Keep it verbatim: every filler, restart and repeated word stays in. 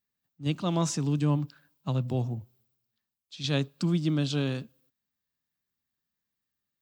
Neklamal si ľuďom, ale Bohu. Čiže aj tu vidíme, že